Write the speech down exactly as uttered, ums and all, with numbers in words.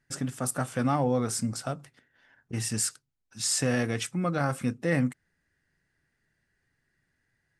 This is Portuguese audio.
que ele faz café na hora, assim, sabe? Esses, sério, é tipo uma garrafinha térmica.